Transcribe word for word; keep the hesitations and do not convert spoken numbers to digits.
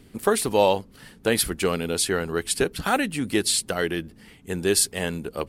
First of all, thanks for joining us here on Rick's Tips. How did you get started in this end of